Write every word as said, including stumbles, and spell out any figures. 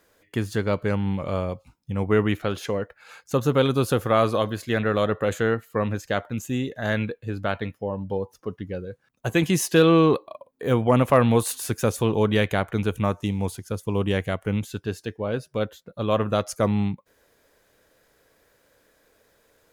किस जगह पे हम uh, you know where we fell short. सबसे पहले तो Sarfaraz obviously under a lot of pressure from his captaincy and his batting form both put together. I think he's still one of our most successful O D I captains, if not the most successful O D I captain statistic wise, but a lot of that's come